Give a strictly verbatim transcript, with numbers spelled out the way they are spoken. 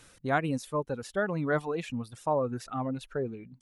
The audience felt that a startling revelation was to follow this ominous prelude.